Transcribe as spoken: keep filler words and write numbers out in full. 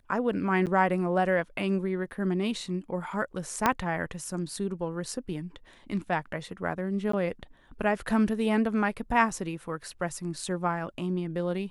I wouldn't mind writing a letter of angry recrimination or heartless satire to some suitable recipient. In fact, I should rather enjoy it. But I've come to the end of my capacity for expressing servile amiability.